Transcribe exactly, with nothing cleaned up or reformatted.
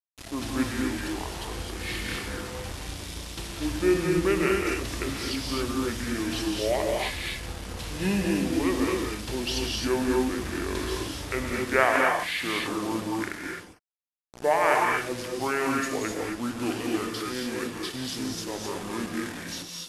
The video within minutes of Instagram videos watched, Lululemon posted yo-yo videos, and the Gap shared a word video. Vine has brands like Regal Entertainment teasing summer movies.